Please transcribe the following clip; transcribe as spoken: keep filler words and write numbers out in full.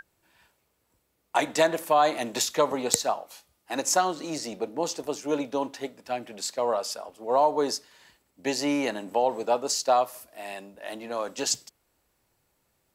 Identify and discover yourself. And it sounds easy, but most of us really don't take the time to discover ourselves. We're always busy and involved with other stuff, and, and you know, just